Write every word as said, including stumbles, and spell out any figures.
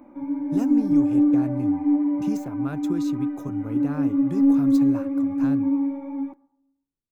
และมีอยู่เหตุการณ์หนึ่งที่สามารถช่วยชีวิตคนไว้ได้ด้วยความฉลาดของท่าน